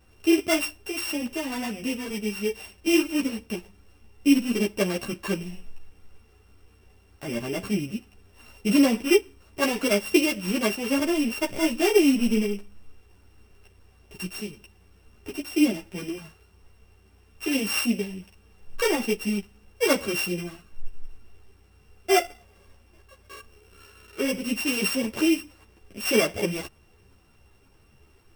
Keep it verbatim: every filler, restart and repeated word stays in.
qu'il passe tout son temps à la dévorer des yeux. Il voudrait tant, il voudrait tant être connu. Alors à l'après-midi, il non plus, pendant que la fillette joue dans son jardin, il s'approche d'elle et il lui dit « Petite fille, petite fille à la peau noire, tu es si belle, comment fais-tu d'être si noire ?» Et la petite fille est surprise, c'est la première.